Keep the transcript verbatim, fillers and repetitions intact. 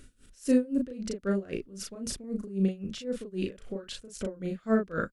Soon the Big Dipper light was once more gleaming cheerfully athwart the stormy harbor,